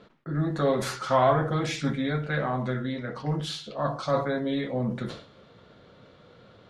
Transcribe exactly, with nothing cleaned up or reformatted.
Rudolf Kargl studierte an der Wiener Kunstakademie unter